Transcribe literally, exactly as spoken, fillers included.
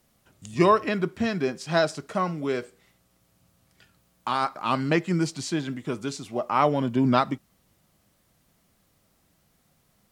Your independence has to come with, I, I'm making this decision because this is what I want to do, not because